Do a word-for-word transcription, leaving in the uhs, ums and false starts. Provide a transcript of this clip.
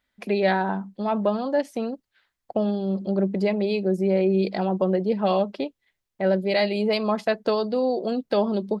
criar uma banda assim com um grupo de amigos e aí é uma banda de rock. Ela viraliza e mostra todo o entorno por